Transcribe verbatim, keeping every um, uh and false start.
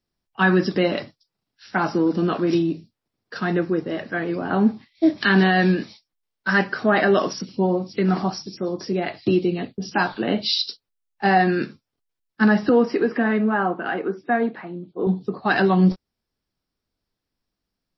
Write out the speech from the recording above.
I was a bit frazzled and not really kind of with it very well. And um, I had quite a lot of support in the hospital to get feeding established. Um, and I thought it was going well, but it was very painful for quite a long time.